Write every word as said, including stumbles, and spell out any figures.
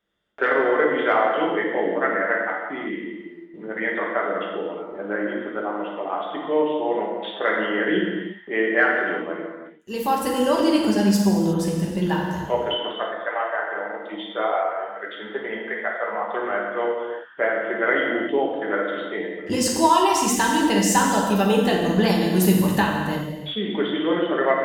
terrore, disagio e paura nei ragazzi nel rientro a casa da scuola. All'inizio dell'anno scolastico sono stranieri e, e anche giovani. Le forze dell'ordine cosa rispondono se interpellate? So che sono state chiamate anche da un notista recentemente che ha fermato il mezzo per chiedere aiuto o chiedere assistenza. Le scuole si stanno interessando attivamente al problema, questo è importante. Sì, in questi giorni sono arrivate